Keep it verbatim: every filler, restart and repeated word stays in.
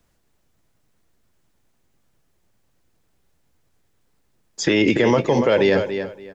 Sí, ¿y qué más compraría?